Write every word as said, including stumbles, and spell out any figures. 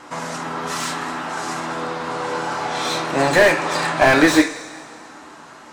Okay, and this is